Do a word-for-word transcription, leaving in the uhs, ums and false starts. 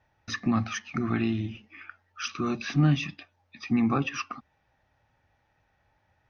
к матушке, говоря ей: «Что это значит? Это не батюшка».